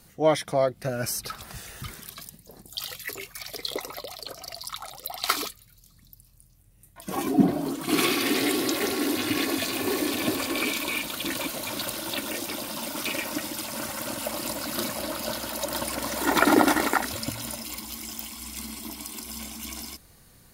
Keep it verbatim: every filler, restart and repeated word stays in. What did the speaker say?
wash clog test.